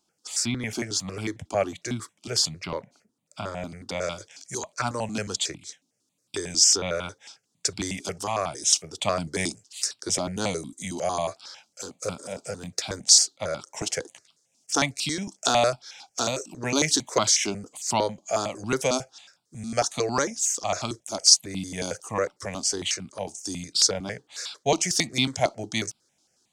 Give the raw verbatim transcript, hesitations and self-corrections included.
senior figures in the Labour Party do listen, John, and uh, your anonymity is uh, to be advised for the time being, because I know you are a, a, an intense uh, critic. Thank you. Uh, a related question from uh, River McElraith. I hope that's the uh, correct pronunciation of the surname. What do you think the impact will be of